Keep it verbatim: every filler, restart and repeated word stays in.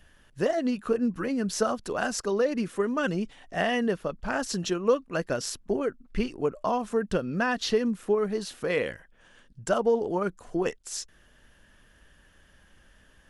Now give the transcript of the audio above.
Then he couldn't bring himself to ask a lady for money, and if a passenger looked like a sport, Pete would offer to match him for his fare. Double or quits.